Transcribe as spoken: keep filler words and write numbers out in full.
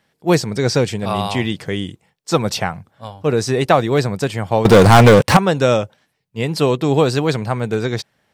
为什么这个社群的凝聚力可以这么强，哦、或者是诶到底为什么这群 holder 他的他们的粘着度，或者是为什么他们的这个